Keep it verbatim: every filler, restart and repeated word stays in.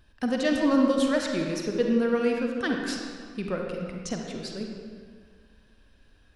"And the gentleman thus rescued is forbidden the relief of thanks," he broke in contemptuously.